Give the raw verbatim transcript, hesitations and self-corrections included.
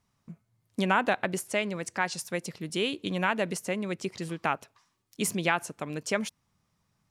Не надо обесценивать качество этих людей, и не надо обесценивать их результат. И смеяться там над тем, что